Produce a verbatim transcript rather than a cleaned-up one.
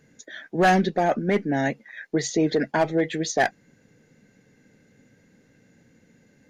round about midnight, received an average reception.